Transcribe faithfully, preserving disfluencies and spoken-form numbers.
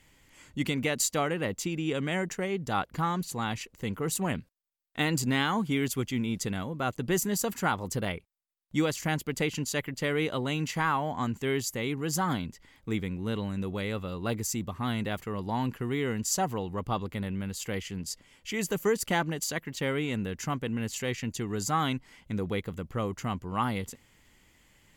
You can get started at tdameritrade.com slash thinkorswim. And now, here's what you need to know about the business of travel today. U S Transportation Secretary Elaine Chao on Thursday resigned, leaving little in the way of a legacy behind after a long career in several Republican administrations. She is the first cabinet secretary in the Trump administration to resign in the wake of the pro-Trump riot.